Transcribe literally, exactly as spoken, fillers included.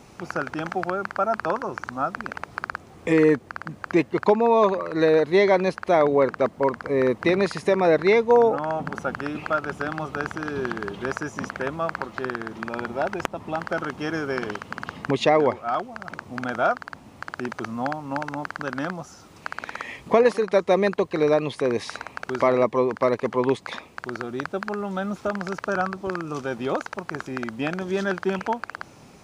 Pues el tiempo fue para todos, nadie. Eh, ¿Cómo le riegan esta huerta? ¿Por, eh, ¿Tiene sistema de riego? No, pues aquí padecemos de ese, de ese sistema porque la verdad esta planta requiere de mucha agua, de agua, humedad y pues no, no, no tenemos. ¿Cuál es el tratamiento que le dan ustedes pues, para, la, para que produzca? Pues ahorita por lo menos estamos esperando por lo de Dios porque si viene bien el tiempo